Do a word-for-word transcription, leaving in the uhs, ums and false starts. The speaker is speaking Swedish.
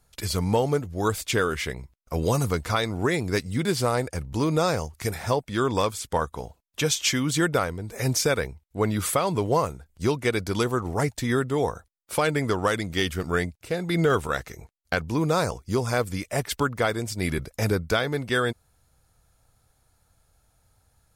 is a moment worth cherishing. A one-of-a-kind ring that you design at Blue Nile can help your love sparkle. Just choose your diamond and setting. When you've found the one, you'll get it delivered right to your door. Finding the right engagement ring can be nerve-wracking. At Blue Nile, you'll have the expert guidance needed and a diamond guarantee.